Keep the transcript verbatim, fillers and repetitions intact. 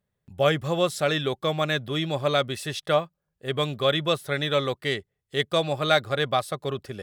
ବୈଭବଶାଳୀ ଲୋକମାନେ ଦୁଇ ମହଲା ବିଶିଷ୍ଟ ଏବଂ ଗରିବ ଶ୍ରେଣୀର ଲୋକେ ଏକ ମହଲା ଘରେ ବାସ କରୁଥିଲେ ।